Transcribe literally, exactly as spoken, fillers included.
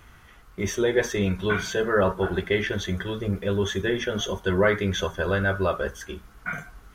His legacy includes several publications including elucidations of the writings of Helena Blavatsky.